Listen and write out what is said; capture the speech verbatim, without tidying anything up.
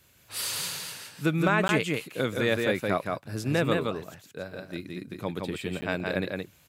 The, the magic, magic of the, of the F A Cup, Cup has never, never left uh, the, the, the competition, competition and, and, and it